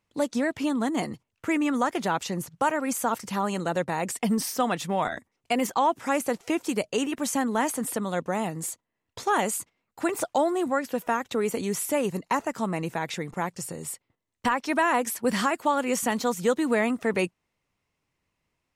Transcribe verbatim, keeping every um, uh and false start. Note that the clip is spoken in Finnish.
like European linen, premium luggage options, buttery soft Italian leather bags, and so much more. And is all priced at fifty to eighty percent less than similar brands. Plus, Quince only works with factories that use safe and ethical manufacturing practices. Pack your bags with high-quality essentials you'll be wearing for vacation.